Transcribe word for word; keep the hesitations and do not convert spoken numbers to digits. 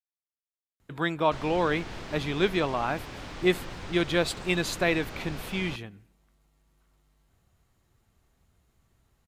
to bring God glory as you live your life if you're just in a state of confusion.